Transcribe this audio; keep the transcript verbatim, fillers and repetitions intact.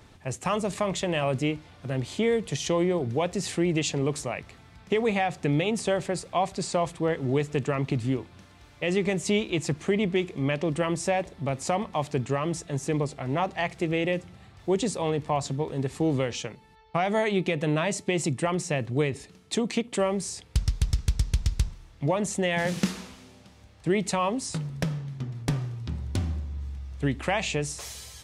has tons of functionality, and I'm here to show you what this free edition looks like. Here we have the main surface of the software with the drum kit view. As you can see, it's a pretty big metal drum set, but some of the drums and cymbals are not activated, which is only possible in the full version. However, you get a nice basic drum set with two kick drums, one snare, three toms, three crashes,